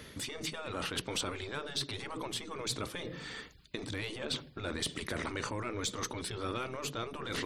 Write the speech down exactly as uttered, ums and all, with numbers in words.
conciencia de las responsabilidades que lleva consigo nuestra fe, entre ellas la de explicarla mejor a nuestros conciudadanos dándoles